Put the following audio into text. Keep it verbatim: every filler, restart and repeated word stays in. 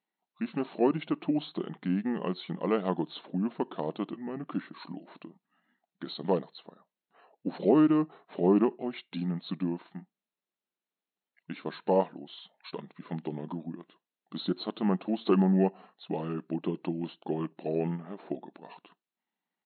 rief mir freudig der Toaster entgegen, als ich in aller Herrgottsfrühe verkatert in meine Küche schlurfte. Gestern Weihnachtsfeier. O Freude, Freude, euch dienen zu dürfen. Ich war sprachlos, stand wie vom Donner gerührt. Bis jetzt hatte mein Toaster immer nur zwei Buttertoast goldbraun hervorgebracht.